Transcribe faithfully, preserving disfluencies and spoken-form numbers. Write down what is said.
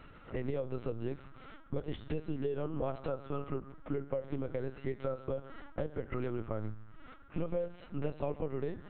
any of the subjects, but stress is laid on mass transfer, fluid particle mechanics, heat transfer and petroleum refining. Hello friends, that's all for today.